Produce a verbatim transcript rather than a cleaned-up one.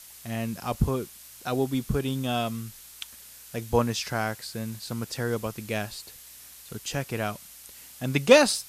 and I'll put I will be putting um like bonus tracks and some material about the guest. So check it out. And the guest